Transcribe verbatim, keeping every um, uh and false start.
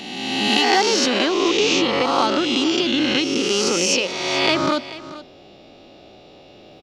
দিনকে দিন বৃদ্ধি পেয়ে চলেছে। তাই